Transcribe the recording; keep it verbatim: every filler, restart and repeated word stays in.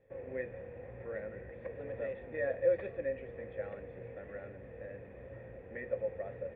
with parameters. Limitations. So, yeah, it was just an interesting challenge this time around, and, and made the whole process